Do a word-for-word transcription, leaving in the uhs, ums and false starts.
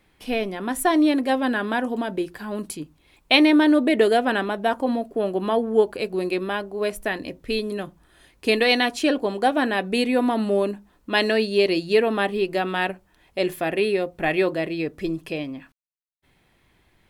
Kenya, ma sani en gavana mar Homa Bay County, en ema nobedo gavana madhako mokwongo mawuok e gwenge mag Western e pinyno, kendo en achiel kuom gavana abiriyo mamon manoyier e yiero mar higa mar elfu ariyo prariyo gariyo e piny Kenya.